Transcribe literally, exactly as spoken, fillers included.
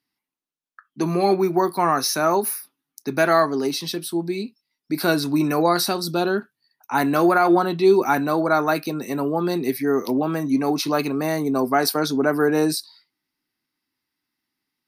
the more we work on ourselves, the better our relationships will be, because we know ourselves better. I know what I want to do. I know what I like in, in a woman. If you're a woman, you know what you like in a man, you know, vice versa, whatever it is.